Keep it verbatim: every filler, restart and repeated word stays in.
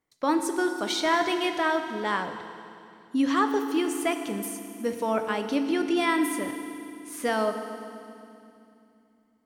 responsible for shouting it out loud. You have a few seconds before I give you the answer. So,